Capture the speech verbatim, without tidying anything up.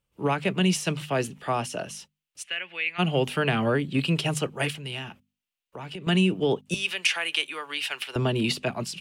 Rocket Money simplifies the process. Instead of waiting on hold for an hour, you can cancel it right from the app. Rocket Money will even try to get you a refund for the money you spent on